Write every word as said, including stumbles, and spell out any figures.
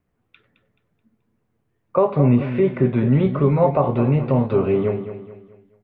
Quand on n'est fait que de nuit, comment pardonner tant de rayons?